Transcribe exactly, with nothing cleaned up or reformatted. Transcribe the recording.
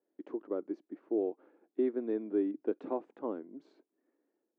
we talked about this before, even in the, the tough times,